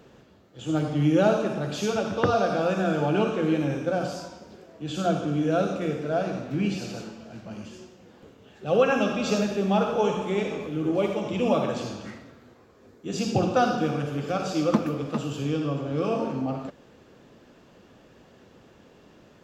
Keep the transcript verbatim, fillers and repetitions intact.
Es una actividad que tracciona toda la cadena de valor que viene detrás. Y es una actividad que trae divisas al, al país. La buena noticia en este marco es que el Uruguay continúa creciendo. Y es importante reflejarse y ver lo que está sucediendo alrededor, enmarcar